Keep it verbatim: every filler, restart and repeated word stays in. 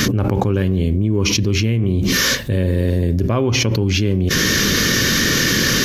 na pokolenie, miłość do ziemi, dbałość o tą ziemię.